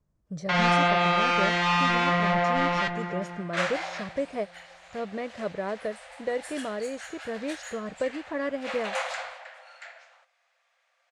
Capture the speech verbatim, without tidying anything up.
जब मुझे बताया गया कि यह प्राचीन क्षतिग्रस्त मंदिर शापित है, तब मैं घबरा कर डर के मारे इसके प्रवेश द्वार पर ही खड़ा रह गया।